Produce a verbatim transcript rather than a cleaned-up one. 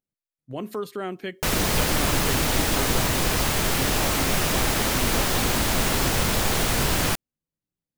one first round pick.